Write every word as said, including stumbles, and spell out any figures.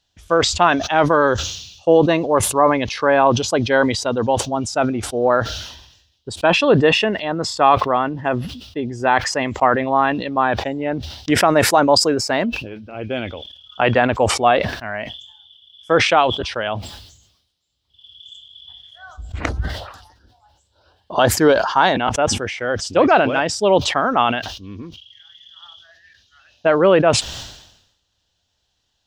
first time ever holding or throwing a trail. Just like Jeremy said, they're both one seventy-four. The special edition and the stock run have the exact same parting line, in my opinion. You found they fly mostly the same? Identical. Identical flight. All right. First shot with the trail. Well, I threw it high enough, that's for sure. It's still nice got a flip. Nice little turn on it. Mm-hmm. That really does.